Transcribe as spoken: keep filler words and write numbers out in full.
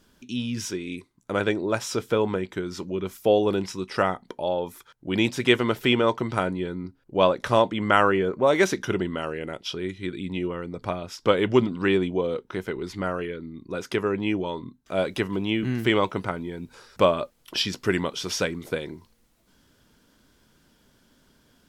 easy. And I think lesser filmmakers would have fallen into the trap of, we need to give him a female companion. Well, it can't be Marion. Well, I guess it could have been Marion, actually. He, he knew her in the past. But it wouldn't really work if it was Marion. Let's give her a new one. Uh, give him a new mm. female companion. But she's pretty much the same thing.